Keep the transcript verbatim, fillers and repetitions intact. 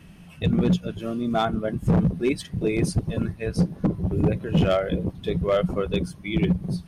in which a journeyman went from place to place in his liquor jar to acquire further experience.